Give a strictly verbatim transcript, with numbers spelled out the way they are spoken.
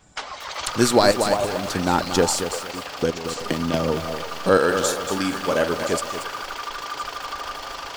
This is why it's important to not just live and know, or, or just believe whatever, because